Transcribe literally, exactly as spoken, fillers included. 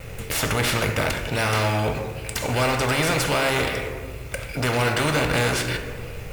situation like that. Now, one of the reasons why they want to do that is